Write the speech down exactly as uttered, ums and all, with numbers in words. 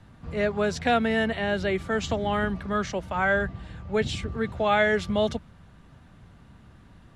It was come in as a first alarm commercial fire, which requires multiple